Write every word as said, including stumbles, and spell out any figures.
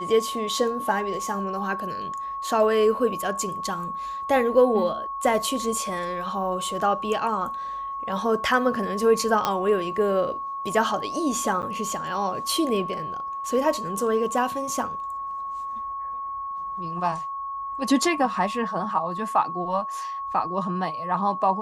直接去升法语的项目的话，可能稍微会比较紧张。但如果我在去之前，然后学到 B 二，然后他们可能就会知道啊，我有一个比较好的意向是想要去那边的，所以它只能作为一个加分项。明白，我觉得这个还是很好。我觉得法国法国很美，然后包括